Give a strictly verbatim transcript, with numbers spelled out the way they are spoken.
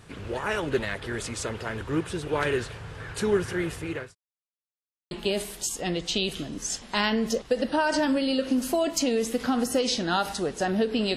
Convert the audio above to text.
Wild inaccuracy sometimes, groups as wide as two or three feet. Gifts and achievements. And but the part I'm really looking forward to is the conversation afterwards. I'm hoping you're